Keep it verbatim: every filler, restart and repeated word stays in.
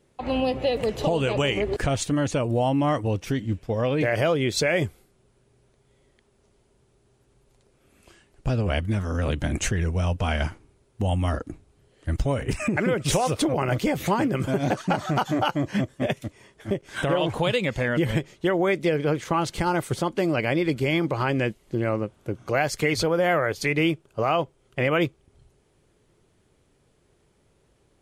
With it, we're told Hold it, wait. We Customers at Walmart will treat you poorly? The hell you say? By the way, I've never really been treated well by a Walmart employee. I've never talked so. to one. I can't find them. They're all quitting, apparently. You're, you're waiting at the electronics counter for something? Like, I need a game behind the, you know, the, the glass case over there, or a C D. Hello? Anybody?